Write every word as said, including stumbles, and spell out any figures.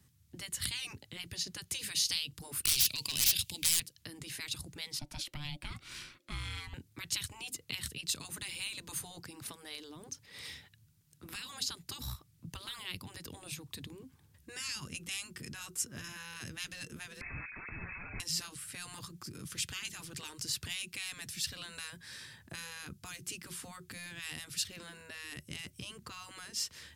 dit geen representatieve steekproef is. Ook al is er geprobeerd een diverse groep mensen te spreken. Uh, maar het zegt niet echt iets over de hele bevolking van Nederland. Waarom is dan toch belangrijk om dit onderzoek te doen? Nou, ik denk dat uh, we hebben, we hebben de mensen zoveel mogelijk verspreid over het land te spreken. Met verschillende uh, politieke voorkeuren en verschillende uh, inkomens.